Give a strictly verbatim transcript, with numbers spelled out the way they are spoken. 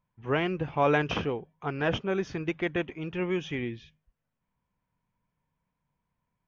Brent Holland Show, a nationally syndicated interview series.